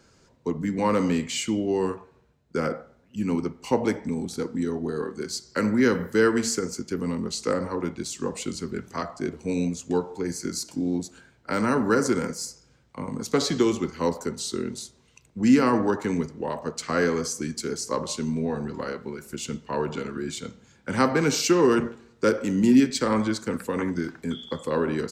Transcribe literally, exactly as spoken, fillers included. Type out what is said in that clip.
But we want to make sure that, you know, the public knows that we are aware of this. And we are very sensitive and understand how the disruptions have impacted homes, workplaces, schools, and our residents, um, especially those with health concerns. We are working with W A P A tirelessly to establishing more and reliable, efficient power generation, and have been assured that immediate challenges confronting the authority are